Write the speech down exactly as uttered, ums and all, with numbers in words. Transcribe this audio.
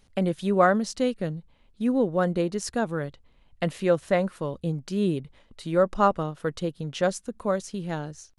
And if you are mistaken, you will one day discover it and feel thankful indeed to your papa for taking just the course he has.